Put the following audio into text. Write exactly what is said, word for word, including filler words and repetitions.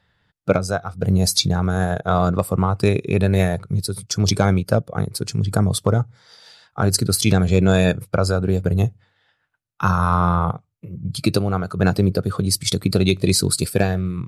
v Praze a v Brně střídáme dva formáty. Jeden je něco, čemu říkáme meetup a něco, čemu říkáme hospoda. A vždycky to střídáme, že jedno je v Praze a druhé je v Brně. A díky tomu nám jakoby na ty meetupy chodí spíš takový lidi, kteří jsou z těch firem,